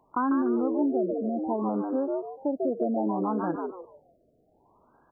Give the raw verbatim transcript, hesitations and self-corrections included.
आं नोंनो बुंगोन नाथाय नोंसोर सोरखौ गनायनो नांगोन।